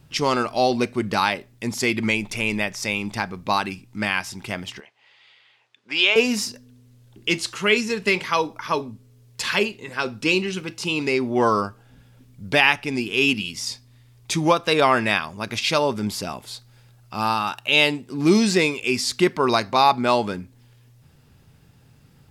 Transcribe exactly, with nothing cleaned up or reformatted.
you on an all-liquid diet and say to maintain that same type of body mass and chemistry. The A's, it's crazy to think how how tight and how dangerous of a team they were back in the eighties to what they are now, like a shell of themselves. Uh, and losing a skipper like Bob Melvin